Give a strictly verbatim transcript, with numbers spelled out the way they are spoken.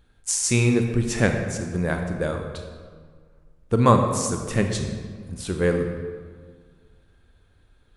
Scene of pretense had been acted out. The months of tension and surveillance